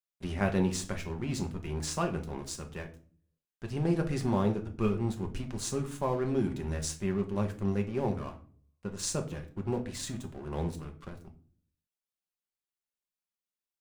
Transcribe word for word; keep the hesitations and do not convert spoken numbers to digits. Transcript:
that he had any special reason for being silent on the subject, but he made up his mind that the Burtons were people so far removed in their sphere of life from Lady Ongar that the subject would not be suitable in Onslow present.